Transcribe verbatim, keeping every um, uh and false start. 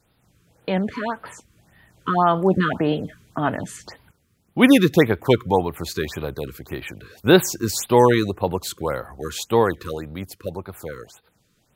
impacts uh, would not be honest. We need to take a quick moment for station identification. This is Story in the Public Square, where storytelling meets public affairs.